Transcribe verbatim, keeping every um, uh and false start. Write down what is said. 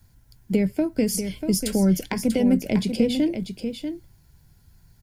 Their focus, Their focus is towards is academic towards education, academic education